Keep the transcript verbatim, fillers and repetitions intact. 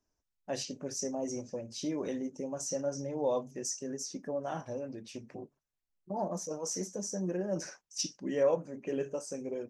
Acho que por ser mais infantil, ele tem umas cenas meio óbvias que eles ficam narrando, tipo, nossa, você está sangrando. Tipo, e é óbvio que ele está sangrando.